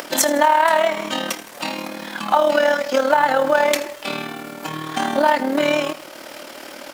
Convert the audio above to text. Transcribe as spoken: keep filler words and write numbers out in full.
tonight? Or will you lie awake like me?